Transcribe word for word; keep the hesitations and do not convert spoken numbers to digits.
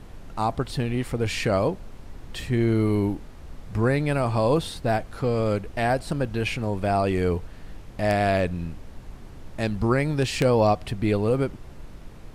opportunity for the show to bring in a host that could add some additional value and and bring the show up to be a little bit